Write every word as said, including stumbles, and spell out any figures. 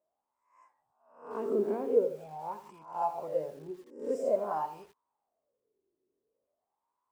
Al contrario di molti papa moderni, queste ali